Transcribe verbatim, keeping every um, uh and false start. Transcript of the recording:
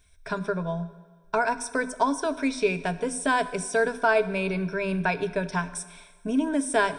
Comfortable. Our experts also appreciate that this set is certified made in green by Ecotex, meaning the set